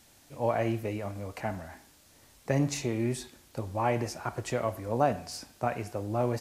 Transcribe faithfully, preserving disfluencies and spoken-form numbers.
or A V on your camera. Then choose the widest aperture of your lens. That is the lowest